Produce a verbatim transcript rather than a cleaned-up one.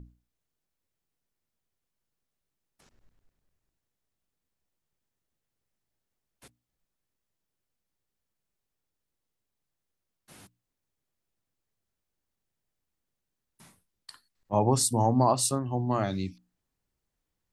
ما هو بص، ما هم اصلا هم يعني